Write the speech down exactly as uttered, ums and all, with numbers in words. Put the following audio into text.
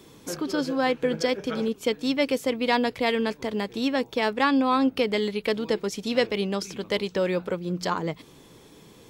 Discusso su vari progetti ed iniziative che serviranno a creare un'alternativa e che avranno anche delle ricadute positive per il nostro territorio provinciale.